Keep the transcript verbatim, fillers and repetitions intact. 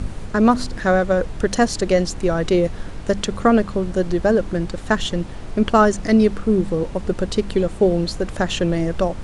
I must, however, protest against the idea that to chronicle the development of fashion implies any approval of the particular forms that fashion may adopt.